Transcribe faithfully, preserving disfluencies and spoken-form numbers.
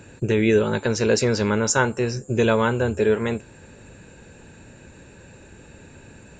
debido a una cancelación semanas antes de la banda anteriormente.